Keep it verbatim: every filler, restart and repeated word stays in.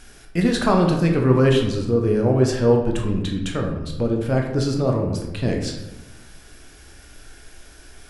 It is common to think of relations as though they are always held between two terms, but in fact this is not always the case.